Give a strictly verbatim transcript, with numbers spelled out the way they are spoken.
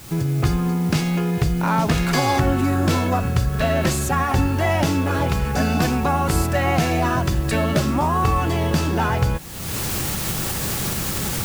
I would call you up every Sunday night, and we'd both stay out till the morning light.